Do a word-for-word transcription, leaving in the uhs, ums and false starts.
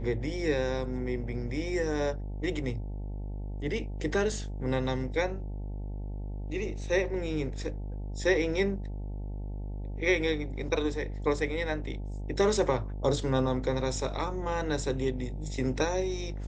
Jaga dia, membimbing dia. Jadi gini, jadi kita harus menanamkan. Jadi saya mengingin, saya, saya ingin, ya ntar dulu saya, kalau saya ingin nanti, kita harus apa? Harus menanamkan rasa aman, rasa dia dicintai,